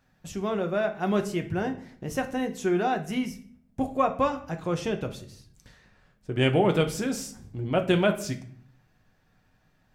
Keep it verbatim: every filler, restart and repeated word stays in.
souvent le verre à moitié plein, mais certains de ceux-là disent « Pourquoi pas accrocher un top six? » C'est bien beau un top six, mais mathématiques.